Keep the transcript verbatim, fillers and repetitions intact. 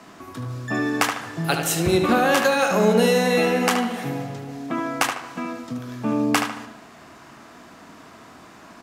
아침이 밝아오네.